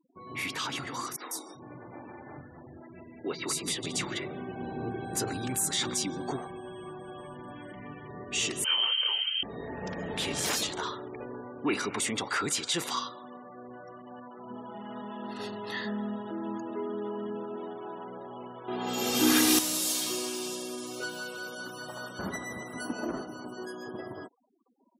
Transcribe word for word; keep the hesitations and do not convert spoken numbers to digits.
与他又有何错？我修行是为救人，怎能因此伤及无辜？世子，天下之大，为何不寻找可解之法？